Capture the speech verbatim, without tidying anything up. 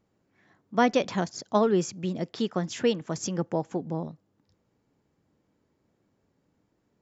budget has always been a key constraint for Singapore football